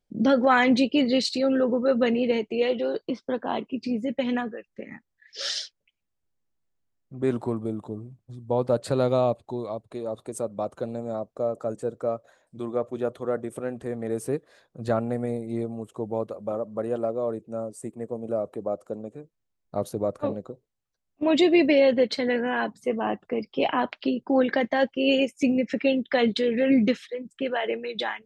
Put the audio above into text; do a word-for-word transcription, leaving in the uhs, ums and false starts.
भगवान जी की दृष्टि उन लोगों पे बनी रहती है जो इस प्रकार की चीजें पहना करते हैं। बिल्कुल बिल्कुल। बहुत अच्छा लगा आपको, आपके आपके साथ बात करने में। आपका कल्चर का दुर्गा पूजा थोड़ा डिफरेंट है मेरे से, जानने में ये मुझको बहुत बड़ा- बढ़िया लगा, और इतना सीखने को मिला आपके बात करने के, आपसे बात तो करने को। मुझे भी बेहद अच्छा लगा आपसे बात करके, आपकी कोलकाता के सिग्निफिकेंट कल्चरल डिफरेंस के बारे में जान